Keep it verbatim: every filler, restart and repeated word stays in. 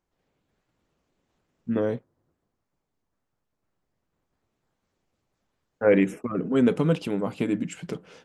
Ouais. Ah, elle est folle. Moi, il y en a pas mal qui m'ont marqué à des buts, putain.